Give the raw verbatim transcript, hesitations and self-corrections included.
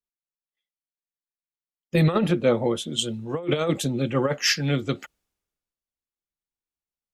They mounted their horses and rode out in the direction of the